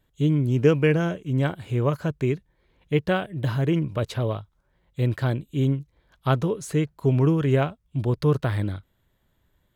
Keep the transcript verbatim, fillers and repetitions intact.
ᱤᱧ ᱧᱤᱫᱟᱹ ᱵᱮᱲᱟ ᱤᱧᱟᱹᱜ ᱦᱮᱣᱟ ᱠᱷᱟᱹᱛᱤᱨ ᱮᱴᱟᱜ ᱰᱟᱦᱟᱨᱤᱧ ᱵᱟᱪᱷᱟᱣᱟ, ᱮᱱᱠᱷᱟᱱ ᱤᱧ ᱟᱫᱚᱜ ᱥᱮ ᱠᱩᱢᱲᱩᱜ ᱨᱮᱭᱟᱜ ᱵᱚᱛᱚᱨ ᱛᱟᱦᱮᱱᱟ ᱾